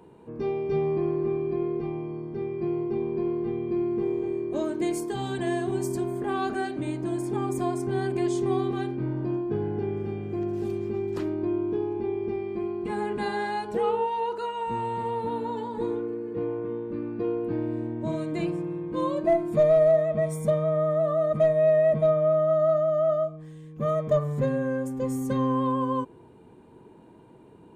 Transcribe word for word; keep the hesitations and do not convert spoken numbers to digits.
Und ich ohne uns zu fragen, mit uns raus aus Meer geschwommen. Gerne tragen. Und ich, und ich fühl mich so wie du. Und du fühlst dich so.